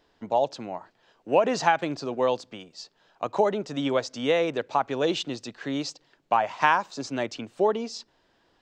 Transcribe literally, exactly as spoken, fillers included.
Baltimore. What is happening to the world's bees? According to the U S D A, their population has decreased by half since the nineteen forties.